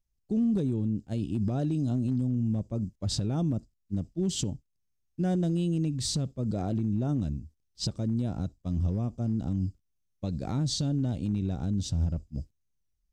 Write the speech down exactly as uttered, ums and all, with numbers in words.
Kung gayon ay ibaling ang inyong mapagpasalamat na puso na nanginginig sa pag-aalinlangan sa Kanya at panghawakan ang pag-asa na inilaan sa harap mo.